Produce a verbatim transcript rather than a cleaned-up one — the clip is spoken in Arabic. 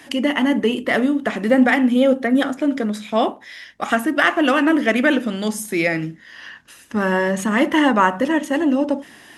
كده انا اتضايقت قوي، وتحديدا بقى ان هي والتانية اصلا كانوا صحاب، وحسيت بقى عارفه اللي هو انا الغريبه اللي في النص يعني. فساعتها بعت لها رساله اللي هو طب